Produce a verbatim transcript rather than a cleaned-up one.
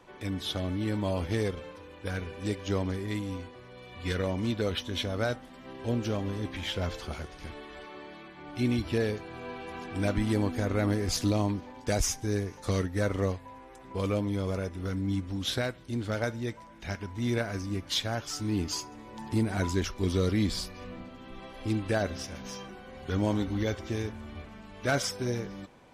انسانی ماهر در یک جامعه گرامی داشته شود، اون جامعه پیشرفت خواهد کرد. اینی که نبی مکرم اسلام دست کارگر را بالا می آورد و می بوسد، این فقط یک تقدیر از یک شخص نیست، این ارزش گذاری است، این درس است. به ما می گوید که دست